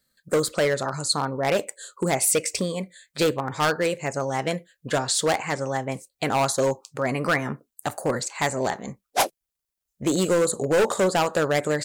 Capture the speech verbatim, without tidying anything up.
Those players are Hassan Reddick, who has sixteen, Javon Hargrave has eleven, Josh Sweat has eleven, and also Brandon Graham, of course, has eleven. The Eagles will close out their regular